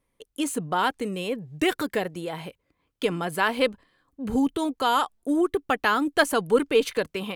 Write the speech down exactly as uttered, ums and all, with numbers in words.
اس بات نے دق کر دیا ہے کہ مذاہب بھوتوں کا اوٹ پٹانگ تصور پیش کرتے ہیں۔